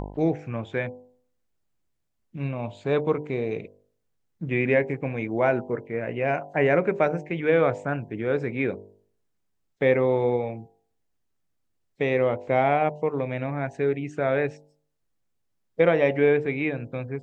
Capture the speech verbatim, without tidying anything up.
Uf, no sé, no sé porque yo diría que como igual, porque allá, allá lo que pasa es que llueve bastante, llueve seguido, pero, pero acá por lo menos hace brisa a veces, pero allá llueve seguido, entonces